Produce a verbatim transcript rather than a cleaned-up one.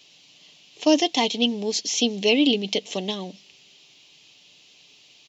Further tightening moves seem very limited for now.